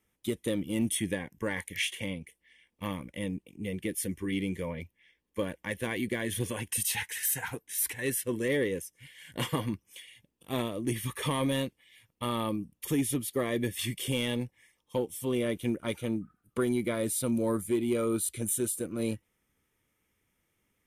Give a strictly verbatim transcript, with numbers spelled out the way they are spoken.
get them into that brackish tank um, and, and get some breeding going. But I thought you guys would like to check this out. This guy is hilarious. Um, uh, leave a comment. Um, please subscribe if you can. Hopefully I can, I can bring you guys some more videos consistently.